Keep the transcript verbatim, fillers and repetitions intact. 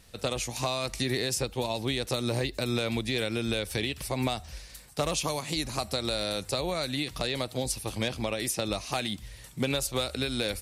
ترشحات لرئاسة وعضوية الهيئة المديرة للفريق، فما ترشح وحيد حتى التوا لقائمة منصف خماخ من الرئيس الحالي بالنسبة للفريق.